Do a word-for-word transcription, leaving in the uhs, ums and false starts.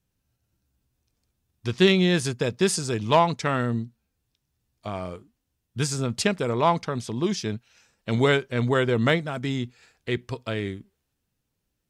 The thing is, is that this is a long-term, uh, this is an attempt at a long-term solution, and where and where there may not be a a